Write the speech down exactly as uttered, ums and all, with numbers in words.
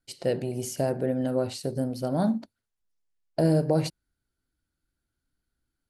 işte bilgisayar bölümüne başladığım zaman. Ee,